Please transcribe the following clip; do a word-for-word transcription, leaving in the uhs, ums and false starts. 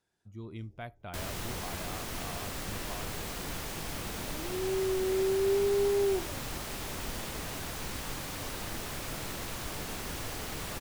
جو امپیکٹ آیا وہ آیا